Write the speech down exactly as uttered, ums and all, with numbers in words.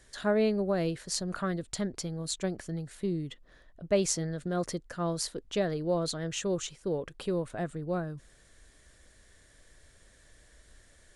hurrying away for some kind of tempting or strengthening food. A basin of melted calf's foot jelly was, I am sure she thought, a cure for every woe.